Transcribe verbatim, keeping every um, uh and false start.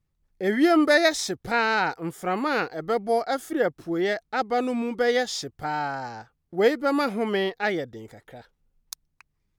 Ewiem bɛyɛ hye paa a mframa a ɛbɛbɔ afiri apueɛ aba no mu bɛyɛ hye paa. Wei bɛma home ayɛ den kakra.